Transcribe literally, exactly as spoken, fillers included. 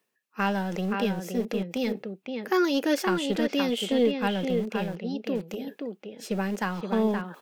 花了 零点四度电，看了一个小时的电视，花了 零点一度电。洗完澡后，